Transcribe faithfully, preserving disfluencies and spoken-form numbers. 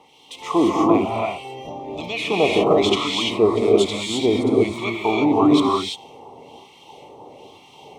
Truth may have. The mission of the Christian Research Institute is to equip believers